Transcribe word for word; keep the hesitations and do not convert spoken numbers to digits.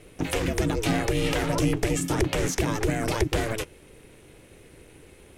Think of an apparent, bass like this, God, rare like rarity.